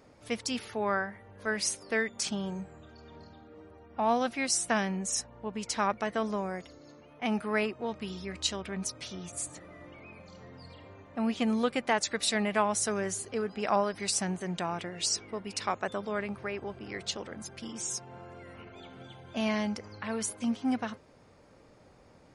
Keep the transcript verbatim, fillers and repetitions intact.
fifty-four, verse thirteen. All of your sons will be taught by the Lord, and great will be your children's peace. And we can look at that scripture, and it also is, it would be all of your sons and daughters will be taught by the Lord, and great will be your children's peace. And I was thinking about